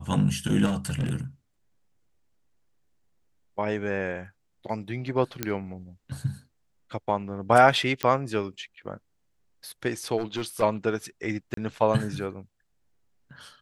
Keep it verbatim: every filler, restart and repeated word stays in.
Kapanmıştı, öyle hatırlıyorum. Vay be. Lan dün gibi hatırlıyorum onu. Kapandığını. Bayağı şeyi falan izliyordum çünkü ben. Space Soldiers Zanderet editlerini falan izliyordum.